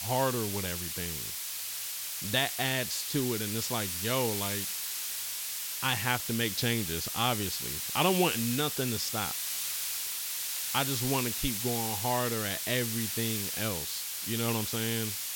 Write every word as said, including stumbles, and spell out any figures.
harder with everything. That adds to it, and it's like, yo, like, I have to make changes, obviously. I don't want nothing to stop. I just want to keep going harder at everything else. You know what I'm saying?